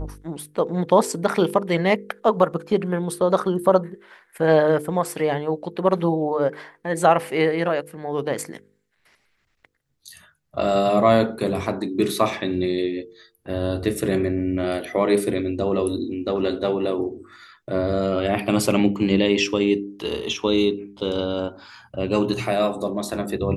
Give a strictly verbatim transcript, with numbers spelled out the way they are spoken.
مست- متوسط دخل الفرد هناك اكبر بكتير من مستوى دخل الفرد في في مصر يعني. وكنت برضو عايز اعرف ايه إيه رأيك في الموضوع ده يا اسلام؟ آه، رأيك لحد كبير صح إن آه، تفرق من آه، الحوار يفرق من دولة من دولة لدولة و آه، يعني إحنا مثلا ممكن نلاقي شوية آه، شوية آه، آه، جودة حياة أفضل مثلا في دول